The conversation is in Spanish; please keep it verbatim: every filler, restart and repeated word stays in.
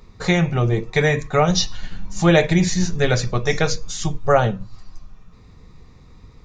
Un ejemplo de credit crunch fue la crisis de las hipotecas subprime.